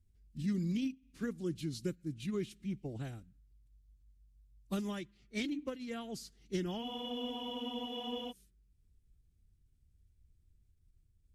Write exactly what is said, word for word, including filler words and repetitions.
unique privileges that the Jewish people had. Unlike anybody else in all